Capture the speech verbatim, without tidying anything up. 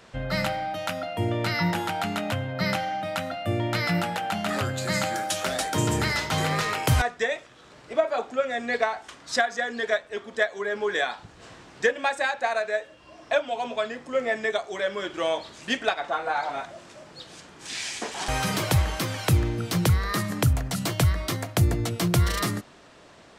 Il va faire couler un nègre, charger un nègre, écouter au remolia. Deni masa atara de, et moi comme on est couler un nègre au remol drone, bip la catala.